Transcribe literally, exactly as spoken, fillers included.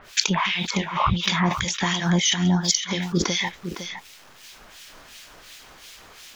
دی هر جا رخ میدهد به سرهای شما شده بوده بوده